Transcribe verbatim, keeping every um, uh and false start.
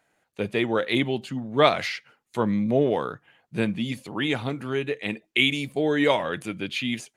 that they were able to rush for more than the three hundred eighty-four yards that the Chiefs